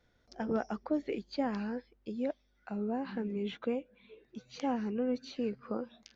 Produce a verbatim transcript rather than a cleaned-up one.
aba akoze icyaha Iyo abahamijwe icyaha n urukiko